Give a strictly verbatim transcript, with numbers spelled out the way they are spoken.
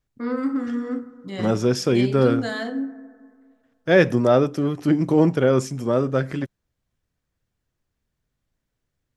Uhum. Mas É. essa E aí aí do da. nada. É, do nada tu, tu encontra ela, assim, do nada dá aquele